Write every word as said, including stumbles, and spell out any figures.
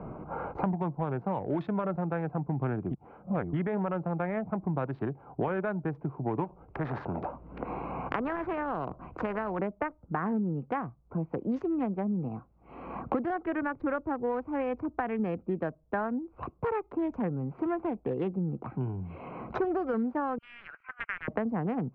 상품권 포함해서 오십만 원 상당의 상품 보내드리고 이백만 원 상당의 상품 받으실 월간 베스트 후보도 되셨습니다. 안녕하세요. 제가 올해 딱 마흔이니까 벌써 이십 년 전이네요. 고등학교를 막 졸업하고 사회에 첫 발을 내딛었던 새파랗게 젊은 스무 살 때 얘기입니다. 음. 충북 음성에 영상을 다녔던 저는